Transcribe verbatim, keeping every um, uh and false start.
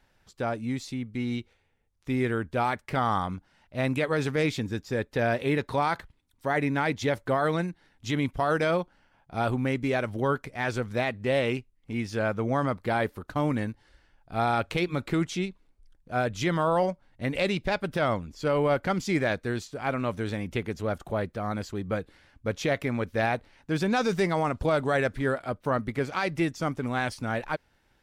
dot u c b theater dot com and get reservations. It's at uh, eight o'clock Friday night. Jeff Garlin, Jimmy Pardo, uh, who may be out of work as of that day. He's uh, the warm-up guy for Conan. Uh, Kate Micucci, uh, Jim Earl, and Eddie Pepitone. So uh, come see that. There's I don't know if there's any tickets left, quite honestly, but but check in with that. There's another thing I want to plug right up here up front, because I did something last night. I,